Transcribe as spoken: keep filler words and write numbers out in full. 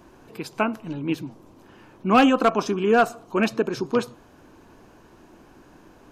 que están en el mismo. No hay otra posibilidad con este presupuesto.